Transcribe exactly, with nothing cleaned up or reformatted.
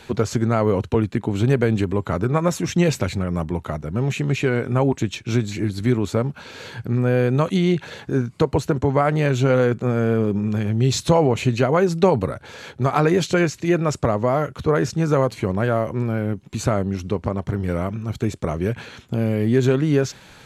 te sygnały od polityków, że nie będzie blokady. Na nas już nie stać na, na blokadę. My musimy się nauczyć żyć z wirusem. No i to postępowanie, że miejscowo się działa, jest dobre. No ale jeszcze jest jedna sprawa, która jest niezałatwiona. Ja pisałem już do pana premiera w tej sprawie. Jeżeli jest